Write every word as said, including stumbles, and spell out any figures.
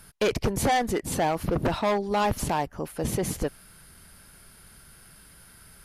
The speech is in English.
It concerns itself with the whole life cycle for systems.